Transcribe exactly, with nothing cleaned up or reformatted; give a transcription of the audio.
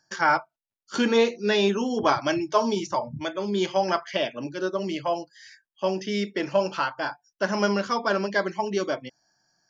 ครับคือในในรูปอะมันต้องมีสองมันต้องมีห้องรับแขกแล้วมันก็จะต้องมีห้องห้องที่เป็นห้องพักอะแต่ทำไมมันเข้าไปแล้วมันกลายเป็นห้องเดียวแบบนี้